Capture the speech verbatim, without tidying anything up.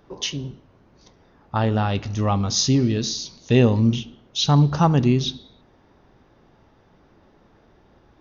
watching. I like drama series, films, some comedies.